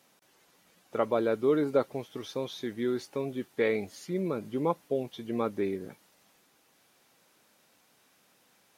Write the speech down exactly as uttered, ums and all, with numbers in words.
Trabalhadores da construção civil estão de pé em cima de uma ponte de madeira.